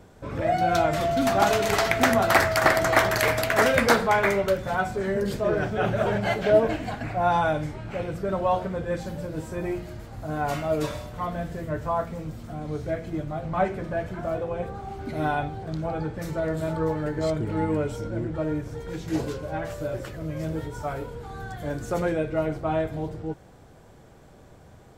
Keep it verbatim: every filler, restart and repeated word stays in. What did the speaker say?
And so two minutes, two minutes. Everything goes by a little bit faster here starting to go. Um, but it's been a welcome addition to the city. Um, I was commenting or talking uh, with Becky and Mike, Mike and Becky, by the way. Um, and one of the things I remember when we were going through was everybody's issues with access coming into the site. And somebody that drives by it multiple